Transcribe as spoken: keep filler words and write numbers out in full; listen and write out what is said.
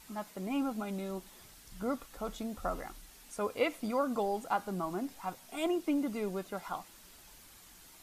And that's the name of my new group coaching program. So if your goals at the moment have anything to do with your health,